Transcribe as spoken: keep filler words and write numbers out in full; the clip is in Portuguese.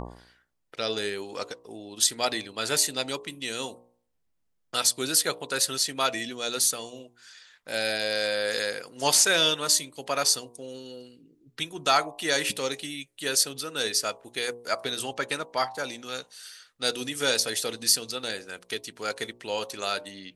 para ler o, a- o do Silmarillion, mas assim, na minha opinião, as coisas que acontecem no Silmarillion, elas são é, um oceano, assim, em comparação com o pingo d'água que é a história que, que é Senhor dos Anéis, sabe? Porque é apenas uma pequena parte ali, não é, não é do universo, a história de Senhor dos Anéis, né? Porque, tipo, é aquele plot lá de